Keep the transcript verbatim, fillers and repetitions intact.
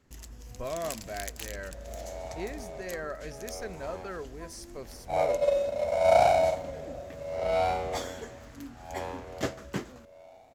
bum back there. Is there, is this another wisp of smoke?